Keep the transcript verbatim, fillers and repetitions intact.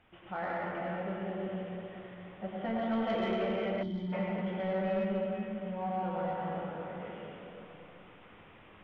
part it's essential that you get in and carry